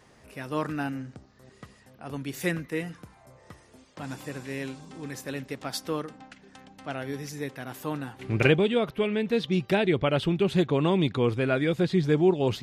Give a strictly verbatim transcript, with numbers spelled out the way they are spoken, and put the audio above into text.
que adornan a don Vicente van a hacer de él un excelente pastor para la diócesis de Tarazona. Rebollo actualmente es vicario para asuntos económicos de la diócesis de Burgos